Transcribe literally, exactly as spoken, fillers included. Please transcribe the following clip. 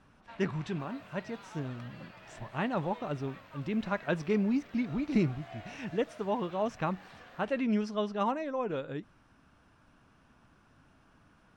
Der gute Mann hat jetzt äh, vor einer Woche, also an dem Tag, als Game Weekly, Weekly, Weekly letzte Woche rauskam, hat er die News rausgehauen. Hey Leute, äh,